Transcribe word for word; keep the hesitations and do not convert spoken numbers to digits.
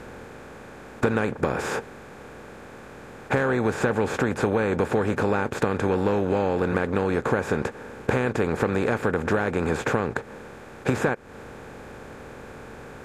The night bus. Harry was several streets away before he collapsed onto a low wall in Magnolia Crescent, panting from the effort of dragging his trunk. He sat